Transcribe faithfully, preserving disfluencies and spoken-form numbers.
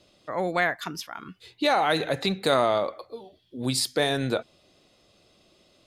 or where it comes from? Yeah, I, I think uh, we spend